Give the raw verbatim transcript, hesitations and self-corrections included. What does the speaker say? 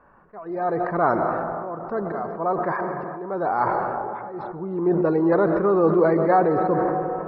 ka ciyaari karaan hortagga falalka xadgudubnimada ah. Waxaa isugu yimid dhalinyaro tiradoodu ay gaadhayso